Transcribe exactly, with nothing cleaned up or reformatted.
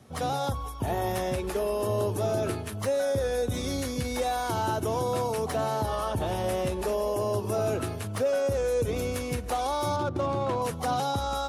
Hangover तेरी यादों का, हैंगओवर तेरी बातों का।